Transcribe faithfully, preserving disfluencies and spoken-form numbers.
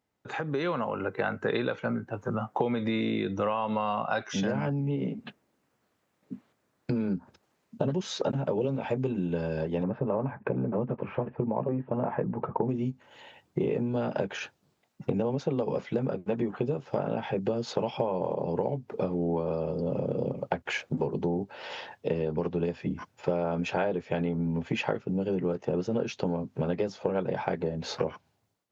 بتحب إيه وأنا أقول لك؟ يعني أنت إيه الأفلام اللي أنت بتحبها؟ كوميدي، دراما، أكشن؟ يعني إمم. أنا بُص، أنا أولًا أحب ال يعني مثلًا لو أنا هاتكلم لو أنت هترشح لي فيلم عربي فأنا أحبه ككوميدي يا إما أكشن، إنما مثلًا لو أفلام أجنبي وكده فأنا أحبها الصراحة رعب أو أكشن برضه آآ برضه ليّا فيه، فمش عارف يعني ما فيش حاجة في دماغي دلوقتي، بس أنا قشطة ما ما أنا جاهز أتفرّج على أي حاجة يعني الصراحة.